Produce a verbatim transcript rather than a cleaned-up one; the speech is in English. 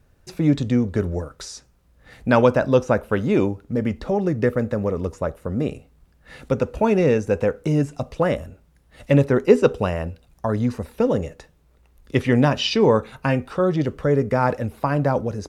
for you to do good works. Now, what that looks like for you may be totally different than what it looks like for me. But the point is that there is a plan. And if there is a plan, are you fulfilling it? If you're not sure, I encourage you to pray to God and find out what His